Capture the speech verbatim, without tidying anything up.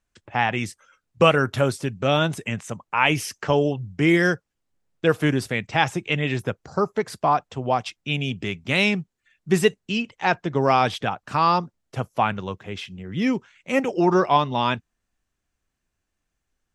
patties, butter toasted buns, and some ice cold beer. Their food is fantastic, and it is the perfect spot to watch any big game. Visit eat at the garage dot com to find a location near you and order online.